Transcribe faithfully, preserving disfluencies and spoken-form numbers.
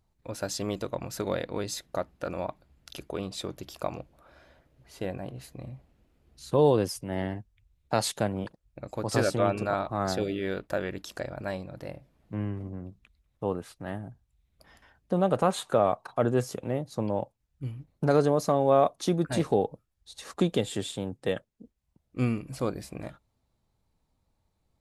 お刺身とかもすごい美味しかったのは結構印象的かもしれないですね。そうですね。確かに、おこっちだとあ刺身とか、んなはい。醤油を食べる機会はないので、うん。そうですね。でもなんか確か、あれですよね。その、うん。中島さんは中部はい。地方、福井県出身って、うん、そうですね。